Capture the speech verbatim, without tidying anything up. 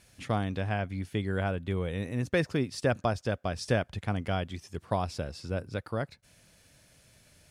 trying to have you figure out how to do it. And, and it's basically step by step by step to kind of guide you through the process. Is that is that correct?